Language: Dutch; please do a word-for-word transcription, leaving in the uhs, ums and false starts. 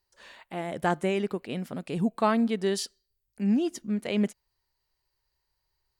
Uh, daar deel ik ook in van, oké, okay, hoe kan je dus niet meteen met